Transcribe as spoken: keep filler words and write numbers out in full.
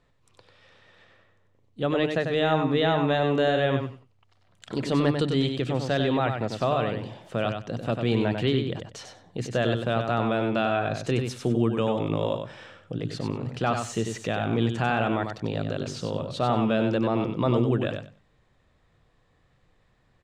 Ja, men exakt. Vi, an- vi använder liksom metodiker från sälj- och marknadsföring för att, för att vinna kriget. Istället för att använda stridsfordon och, och liksom klassiska militära maktmedel så, så använder man, man ordet.